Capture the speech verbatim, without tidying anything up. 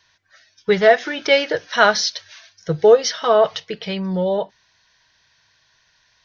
With every day that passed, the boy's heart became more